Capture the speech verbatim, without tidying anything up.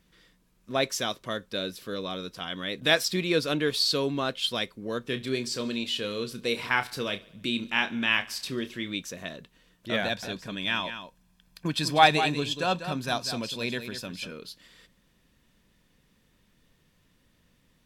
like South Park does for a lot of the time, right? That studio's under so much like work. They're doing so many shows that they have to like be at max two or three weeks ahead yeah, of the episode episode coming out, out. Which is which why is the why English, English dub, dub comes out so much later, later for some shows. shows.